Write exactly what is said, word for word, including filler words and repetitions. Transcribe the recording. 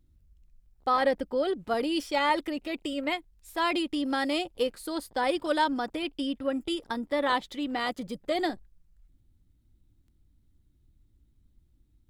भारत कोल बड़ी शैल क्रिकट टीम ऐ। साढ़ी टीमा ने इक सौ सताई कोला मते टी ट्वेंटी अंतर्राश्ट्री मैच जित्ते न।